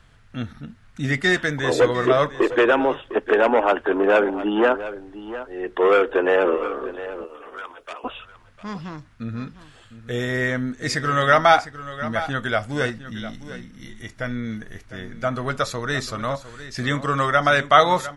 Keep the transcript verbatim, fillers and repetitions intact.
Uh-huh. ¿Y de qué depende bueno, eso, gobernador? Esperamos, esperamos al terminar el día eh, poder tener programa de pagos. Uh-huh. Uh-huh. Eh, ese cronograma, ese cronograma, me imagino que las dudas y, y, y están este, dando vueltas sobre eso, ¿no? Sería un cronograma de pagos